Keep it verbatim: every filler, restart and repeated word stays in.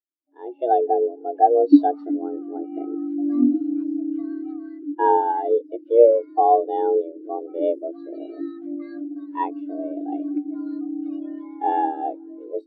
I feel like God will, but God will sucks at one, one thing. Uh, if you fall down, you won't be able to actually, like, uh,